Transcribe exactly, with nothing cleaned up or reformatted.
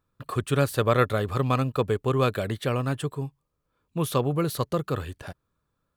ଖୁଚୁରା ସେବାର ଡ୍ରାଇଭରମାନଙ୍କ ବେପରୁଆ ଗାଡ଼ି ଚାଳନା ଯୋଗୁଁ ମୁଁ ସବୁବେଳେ ସତର୍କ ରହିଥାଏ।